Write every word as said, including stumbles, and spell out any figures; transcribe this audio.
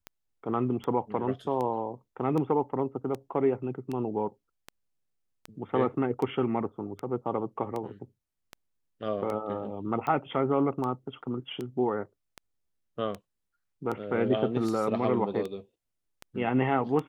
كان عندي مسابقة في ما فرنسا. رحتش. كان عندي مسابقة في فرنسا كده، في قرية هناك اسمها نوبار. مسابقة اوكي. اسمها إيكوش الماراثون، مسابقة عربية كهرباء مم. كده. اه اوكي حلو. فما لحقتش، عايز أقول لك ما قعدتش، ما كملتش أسبوع يعني. اه بس فهي دي آه، كانت نفسي الصراحة المرة أعمل الموضوع الوحيدة. ده. مم. يعني ها بص،